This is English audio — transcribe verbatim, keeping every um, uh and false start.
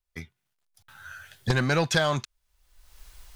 In a Middletown